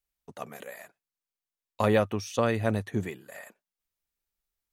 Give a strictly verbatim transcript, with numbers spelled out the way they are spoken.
mereen. Ajatus sai hänet hyvilleen.